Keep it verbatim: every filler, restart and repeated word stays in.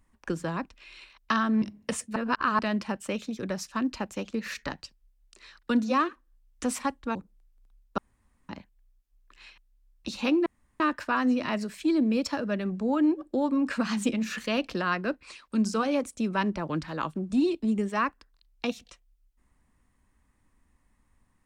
gesagt. Ähm, es war dann tatsächlich oder es fand tatsächlich statt. Und ja, das hat ich hänge da quasi also viele Meter über dem Boden, oben quasi in Schräglage und soll jetzt die Wand darunter laufen, die, wie gesagt, echt